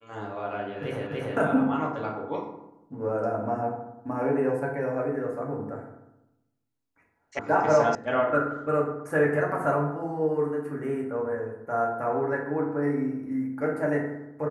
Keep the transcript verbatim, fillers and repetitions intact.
Ahora yo dije, dije, a la mano te la jugó. Guarda, más, más habilidosa que dos habilidosas juntas. Ya, pero, Quizás, pero pero, pero se ve que la pasaron por de chulito, ve. Está, está burda de culpa y, y cónchale,